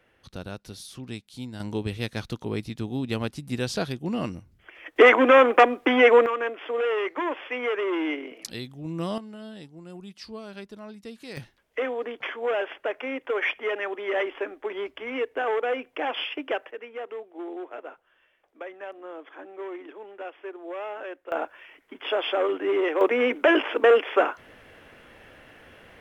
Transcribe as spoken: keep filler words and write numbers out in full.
Hortarat, zurekin hango berriak hartuko baititugu, Jamatit Dirazar, egunon? Egunon, Pampi, egunon entzule, guzi eri! Egunon, egun euritsua erraiten alitaike? Euritsua ez dakit, ostian euria izen puliki, eta orai kasik ateria dugu, hada. Baina frango ilhunda zerua eta itxasaldi hori beltz-beltza.